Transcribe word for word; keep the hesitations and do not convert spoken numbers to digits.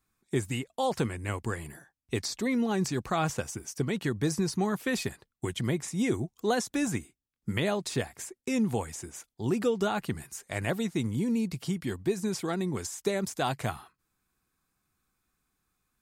is the ultimate no-brainer. It streamlines your processes to make your business more efficient, which makes you less busy. Mail checks, invoices, legal documents, and everything you need to keep your business running with Stamps dot com.